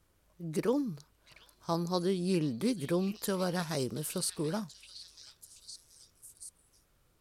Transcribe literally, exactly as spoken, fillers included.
Grunn, han hadde gyldig grunn til å være hjemme fra skolen.